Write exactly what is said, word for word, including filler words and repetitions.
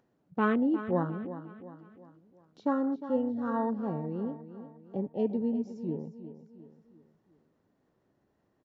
Bani Buang, Chan Keng Hao Harry, and Edwin Siew.